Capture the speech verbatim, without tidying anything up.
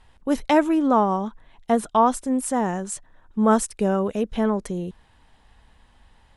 With every law, as Austin says, must go a penalty.